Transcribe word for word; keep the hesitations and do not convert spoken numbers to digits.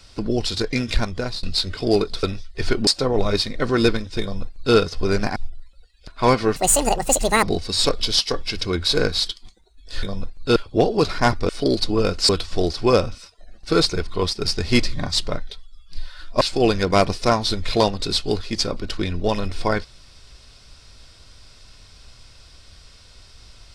the water to incandescence and call it than if it was sterilising every living thing on Earth within hours. However, if we assume that it were physically viable for such a structure to exist on Earth, what would happen if fall to Earth were to fall to Earth? Firstly, of course, there's the heating aspect. Us falling about a thousand kilometres will heat up between one and five